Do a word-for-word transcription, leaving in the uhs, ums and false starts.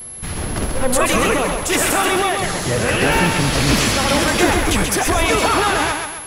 I'm ready to go! Just tell me when! Get nothing continues. It's not over yet!